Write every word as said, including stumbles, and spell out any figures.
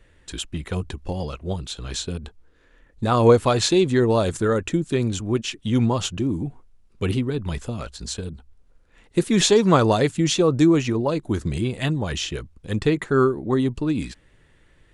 to speak out to Paul at once, and I said, "Now, if I save your life, there are two things which you must do." But he read my thoughts and said, "If you save my life, you shall do as you like with me and my ship, and take her where you please."